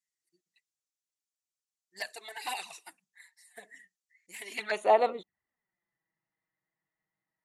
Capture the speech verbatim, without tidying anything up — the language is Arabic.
لأ طب ما أنا هاقف يعني المسألة مش